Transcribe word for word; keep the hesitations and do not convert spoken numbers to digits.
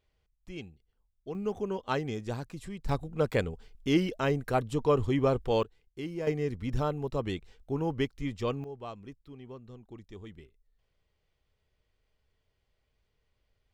তিন। অন্য কোন আইনে যাহা কিছুই থাকুক না কেন, এই আইন কার্যকর হইবার পর এই আইনের বিধান মোতাবেক কোন ব্যক্তির জন্ম বা মৃত্যু নিবন্ধন করিতে হইবে।